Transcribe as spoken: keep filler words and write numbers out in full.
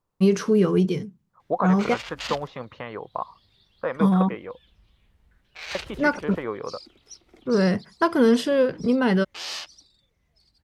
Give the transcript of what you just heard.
易出油一点。我感觉可能是中性偏油吧，它也没有特别油。它 T 恤其实是油油的。对，那可能是你买的